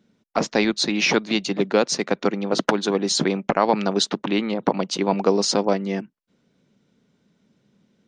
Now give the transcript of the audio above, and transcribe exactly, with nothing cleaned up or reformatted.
Остаются еще две делегации, которые не воспользовались своим правом на выступление по мотивам голосования.